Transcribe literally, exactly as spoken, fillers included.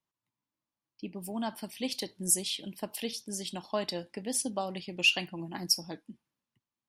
Die Bewohner verpflichteten sich und verpflichten sich noch heute, gewisse bauliche Beschränkungen einzuhalten.